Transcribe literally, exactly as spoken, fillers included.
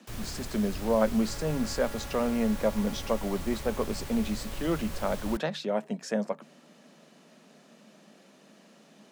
The system is right, and we're seeing the South Australian government struggle with this. They've got this energy security target, which actually I think sounds like